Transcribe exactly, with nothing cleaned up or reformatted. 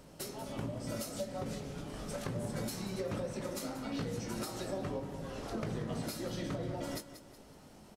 Si après c'est comme ça, achète, tu marches devant toi. C'est parce que j'ai failli mentir.